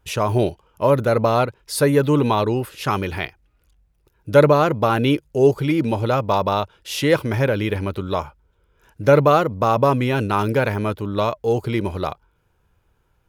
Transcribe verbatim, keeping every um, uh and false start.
شاہوں اور دربار سید المعروف شامل ہیں۔ دربار بانی اوکھلی موہلہ بابا شیخ مہر علیؒ، دربار بابا میاں نانگہ رحمۃ اللہ اوکھلی موہلہ